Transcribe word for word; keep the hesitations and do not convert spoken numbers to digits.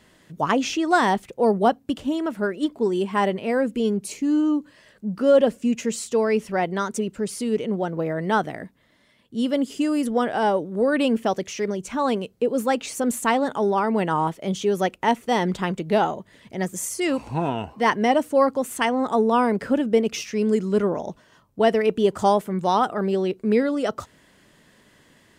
Why she left or what became of her equally had an air of being too good a future story thread not to be pursued in one way or another. Even Huey's one, uh, wording felt extremely telling. It was like some silent alarm went off and she was like, F them, time to go. And as a soup, huh. that metaphorical silent alarm could have been extremely literal, whether it be a call from Vought or merely, merely a call.